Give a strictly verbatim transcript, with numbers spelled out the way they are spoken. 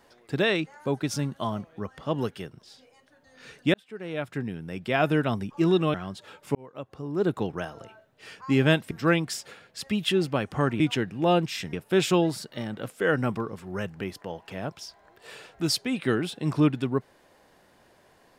Today, focusing on Republicans. Yesterday afternoon, they gathered on the Illinois grounds for a political rally. The event featured drinks, speeches by party featured lunch and officials, and a fair number of red baseball caps. The speakers included the